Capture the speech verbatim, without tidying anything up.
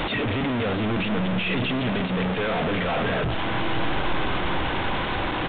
Velimir Zivojinović est une île Betty Bector à Belgrade.